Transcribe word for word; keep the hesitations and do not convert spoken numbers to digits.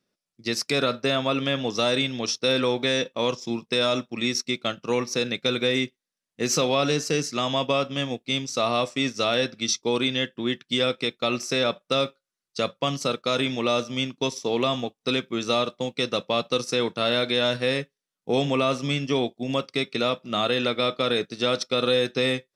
जिसके रद्द-ए-अमल में मुज़ाहिरीन मुश्तइल हो गए और सूरत-ए-हाल पुलिस की कंट्रोल से निकल गई। इस हवाले से इस्लामाबाद में मुकीम सहाफ़ी ज़ाहिद गिशकोरी ने ट्वीट किया कि कल से अब तक छप्पन सरकारी मुलाजमीन को सोलह मुख्तलिफ वजारतों के दफातर से उठाया गया है। वो मुलाजमीन जो हुकूमत के खिलाफ नारे लगाकर एहतजाज कर रहे थे